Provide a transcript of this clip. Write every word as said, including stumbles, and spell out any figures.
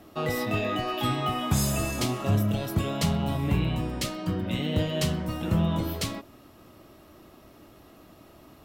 Svědky půlka strastrami je trov.